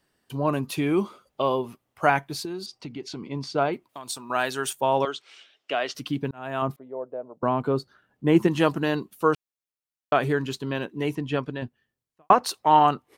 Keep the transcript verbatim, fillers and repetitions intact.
one and two of practices to get some insight on some risers, fallers, guys to keep an eye on for your Denver Broncos. Nathan jumping in first out here in just a minute. Nathan jumping in. Thoughts on